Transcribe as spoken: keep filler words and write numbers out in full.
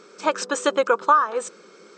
text-specific replies,